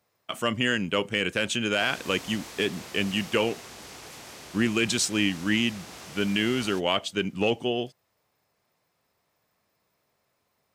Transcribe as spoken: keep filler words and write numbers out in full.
from here and don't pay attention to that, like you it, and you don't religiously read the news or watch the local